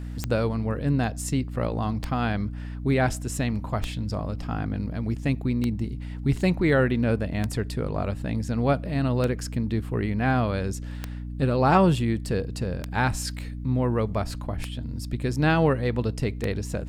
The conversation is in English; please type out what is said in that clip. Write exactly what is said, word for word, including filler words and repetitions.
Though when we're in that seat for a long time, we ask the same questions all the time, and, and we think we need the we think we already know the answer to a lot of things. And what analytics can do for you now is it allows you to to ask more robust questions, because now we're able to take data sets